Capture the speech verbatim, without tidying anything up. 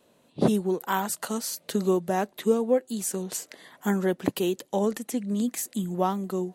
He will ask us to go back to our easels and replicate all the techniques in one go.